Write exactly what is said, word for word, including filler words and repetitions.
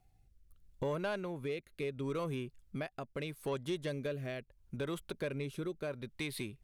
ਉਹਨਾਂ ਨੂੰ ਵੇਖ ਕੇ ਦੂਰੋਂ ਹੀ ਮੈਂ ਆਪਣੀ ਫੌਜੀ ਜੰਗਲ ਹੈਟ ਦਰੁਸਤ ਕਰਨੀ ਸ਼ੁਰੂ ਕਰ ਦਿੱਤੀ ਸੀ.